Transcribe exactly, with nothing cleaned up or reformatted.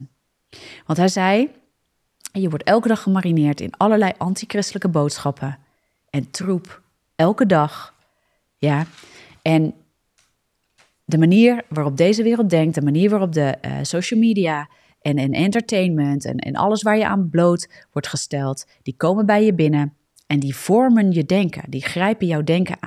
Want hij zei, je wordt elke dag gemarineerd in allerlei antichristelijke boodschappen en troep, elke dag. Ja, en de manier waarop deze wereld denkt, de manier waarop de uh, social media en, en entertainment en, en alles waar je aan bloot wordt gesteld, die komen bij je binnen en die vormen je denken, die grijpen jouw denken